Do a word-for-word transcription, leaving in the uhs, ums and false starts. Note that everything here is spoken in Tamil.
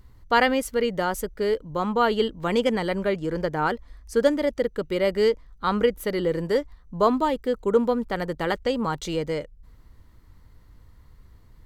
பரமேஸ்வரி தாஸுக்கு பம்பாயில் வணிக நலன்கள் இருந்ததால், சுதந்திரத்திற்குப் பிறகு அம்ரித்சரிலிருந்து பம்பாய்க்கு குடும்பம் தனது தளத்தை மாற்றியது.